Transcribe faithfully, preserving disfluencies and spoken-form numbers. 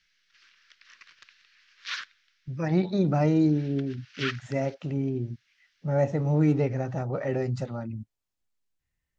वही भाई, exactly exactly. मैं वैसे मूवी देख रहा था वो एडवेंचर वाली.